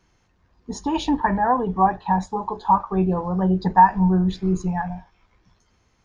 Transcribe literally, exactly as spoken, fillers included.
The station primarily broadcasts local talk radio related to Baton Rouge, Louisiana.